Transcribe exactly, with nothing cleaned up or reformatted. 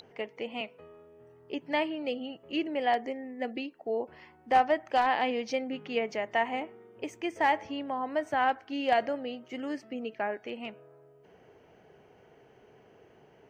करते हैं। इतना ही नहीं, ईद मिलादुन नबी को दावत का आयोजन भी किया जाता है। इसके साथ ही मोहम्मद साहब की यादों में जुलूस भी निकालते हैं।